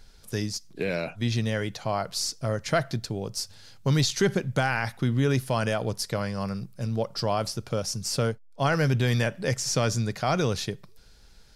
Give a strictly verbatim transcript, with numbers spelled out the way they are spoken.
these yeah. visionary types are attracted towards. When we strip it back, we really find out what's going on and, and what drives the person. So I remember doing that exercise in the car dealership.